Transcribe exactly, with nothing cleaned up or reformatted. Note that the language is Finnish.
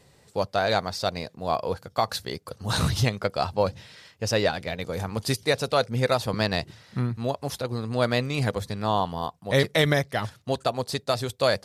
vuotta elämässä, niin mulla on ehkä kaksi viikkoa, että mulla on jenkkakahvoja ja sen jälkeen niin ihan. Mutta siis tiedätkö toi, että mihin rasva menee? Mm. Musta kun mulla ei mene niin helposti naamaa. Mut ei, sit, ei menekään. Mutta, mutta sitten taas just toi, että